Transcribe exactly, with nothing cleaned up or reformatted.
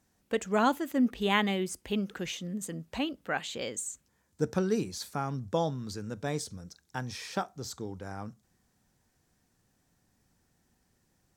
But rather than pianos, pincushions and paintbrushes, the police found bombs in the basement and shut the school down.